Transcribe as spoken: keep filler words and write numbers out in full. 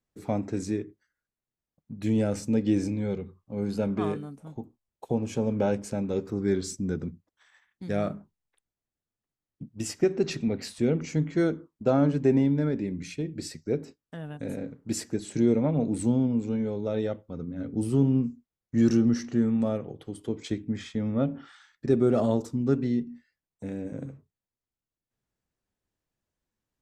fantezi dünyasında geziniyorum. O yüzden bir Anladım. ko- konuşalım, belki sen de akıl verirsin dedim. Hı hı. Ya, bisikletle çıkmak istiyorum çünkü daha önce deneyimlemediğim bir şey bisiklet. Evet. Ee, bisiklet sürüyorum ama uzun uzun yollar yapmadım. Yani uzun yürümüşlüğüm var, otostop çekmişliğim var. Bir de böyle altında bir e,